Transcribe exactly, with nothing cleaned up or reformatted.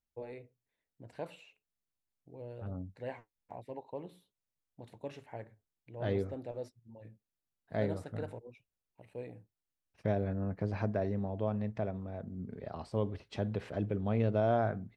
هو ايه، ما تخافش اه. وتريح اعصابك خالص، ما تفكرش في حاجه، اللي هو انا ايوه. بستمتع بس بالميه. هتلاقي ايوه نفسك كده فعلا. فراشة حرفيا. فعلا انا كذا حد قال لي موضوع ان انت لما اعصابك بتتشد في قلب الميه ده